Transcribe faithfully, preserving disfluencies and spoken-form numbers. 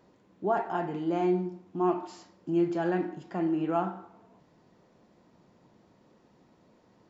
what are the landmarks near Jalan Ikan Merah